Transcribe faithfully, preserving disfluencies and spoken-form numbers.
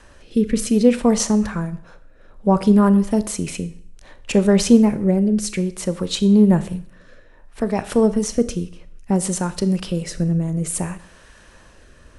He proceeded for some time, walking on without ceasing, traversing at random streets of which he knew nothing, forgetful of his fatigue, as is often the case when a man is sad.